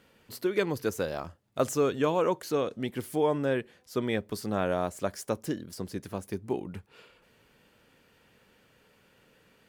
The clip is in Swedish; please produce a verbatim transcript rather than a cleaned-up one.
Stugan måste jag säga. Alltså jag har också mikrofoner som är på sån här slags stativ som sitter fast i ett bord.